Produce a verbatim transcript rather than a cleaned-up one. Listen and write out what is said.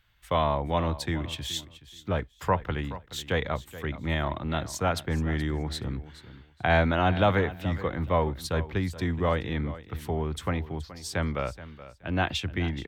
far, one or two which just like properly straight up freaked me out, and that's that's been really awesome. Um, and I'd love it if you got involved, so please do write in before the twenty-fourth of December, and that should be